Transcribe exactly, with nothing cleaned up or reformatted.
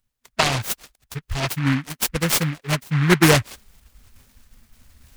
Fast took part in an expedition that led from Libya